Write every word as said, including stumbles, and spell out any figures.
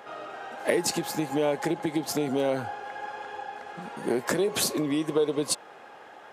AIDS gibt es nicht mehr, Grippe gibt es nicht mehr, Krebs in jeder Beziehung.